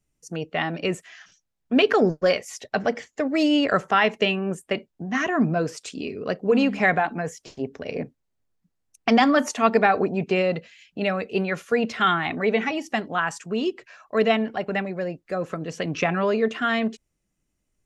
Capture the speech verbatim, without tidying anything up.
meet them is make a list of like three or five things that matter most to you. Like, what do you care about most deeply? And then let's talk about what you did, you know, in your free time, or even how you spent last week, or then like, well, then we really go from just in general your time to